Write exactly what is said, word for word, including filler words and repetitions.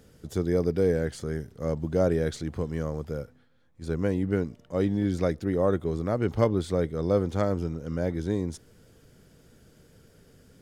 until the other day, actually. Uh, Bugatti actually put me on with that. He said, man, you've been, all you need is like three articles. And I've been published like eleven times in, in magazines.